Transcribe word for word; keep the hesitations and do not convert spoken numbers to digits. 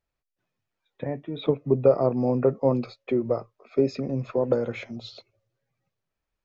Statues of Buddha are mounted on the stupa, facing in four directions.